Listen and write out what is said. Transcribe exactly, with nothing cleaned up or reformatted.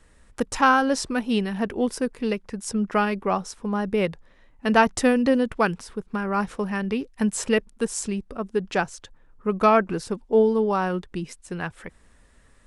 The tireless Mahina had also collected some dry grass for my bed, and I turned in at once with my rifle handy and slept the sleep of the just, regardless of all the wild beasts in Africa.